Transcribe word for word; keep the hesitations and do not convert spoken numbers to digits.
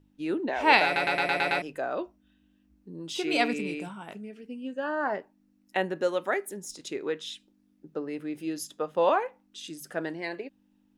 You know hey. about Ego. And give she, me everything you got. Give me everything you got. And the Bill of Rights Institute, which I believe we've used before. She's come in handy.